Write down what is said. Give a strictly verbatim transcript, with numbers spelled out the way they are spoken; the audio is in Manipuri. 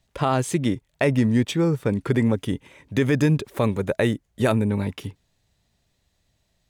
ꯊꯥ ꯑꯁꯤꯒꯤ ꯑꯩꯒꯤ ꯃ꯭ꯌꯨꯆꯨꯑꯜ ꯐꯟꯗ ꯈꯨꯗꯤꯡꯃꯛꯀꯤ ꯗꯤꯚꯤꯗꯦꯟꯗ ꯐꯪꯕꯗ ꯑꯩ ꯌꯥꯝꯅ ꯅꯨꯡꯉꯥꯏꯈꯤ꯫